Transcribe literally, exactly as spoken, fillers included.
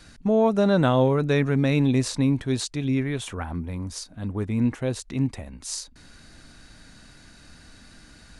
More than an hour they remain listening to his delirious ramblings, and with interest intense.